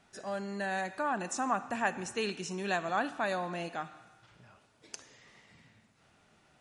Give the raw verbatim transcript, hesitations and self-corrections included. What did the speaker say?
on ka need samad tähed, mis teilgi siin üleval, alfa ja omeega.